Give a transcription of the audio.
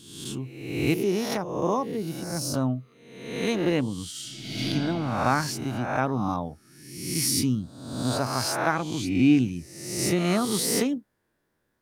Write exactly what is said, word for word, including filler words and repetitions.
é a própria edificação. Lembremos-nos que não basta evitar o mal, e sim nos afastarmos dele, semeando sempre